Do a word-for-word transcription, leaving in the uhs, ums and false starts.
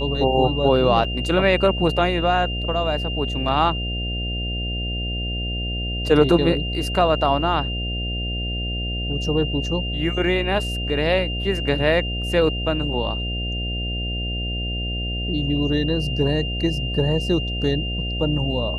तो भाई कोई ओ बात कोई नहीं बात नहीं, चलो मैं अब। एक और पूछता हूँ, इस बार थोड़ा वैसा पूछूंगा हाँ। चलो ठीक है तुम भाई, इसका बताओ ना। पूछो भाई पूछो। यूरेनस ग्रह किस ग्रह से उत्पन्न हुआ? यूरेनस ग्रह किस ग्रह से उत्पन्न उत्पन्न हुआ?